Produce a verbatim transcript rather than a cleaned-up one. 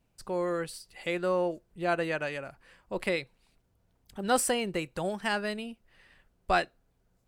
scores, Halo, yada, yada, yada. Okay, I'm not saying they don't have any, but